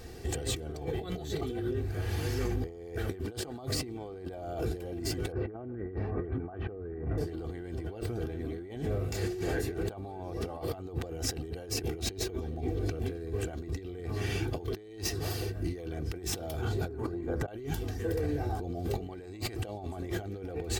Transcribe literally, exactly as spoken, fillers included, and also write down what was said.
¿Cuándo sería? Eh, el plazo máximo de la, de la licitación es en mayo de, del dos mil veinticuatro, del año que viene. Estamos trabajando para acelerar ese proceso, como traté de transmitirle a ustedes y a la empresa adjudicataria. Como, como les dije, estamos manejando la posibilidad